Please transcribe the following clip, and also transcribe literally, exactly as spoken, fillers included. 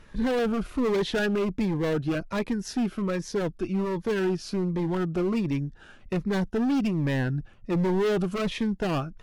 However foolish I may be, Rodya, I can see for myself that you will very soon be one of the leading, if not the leading man, in the world of Russian thought.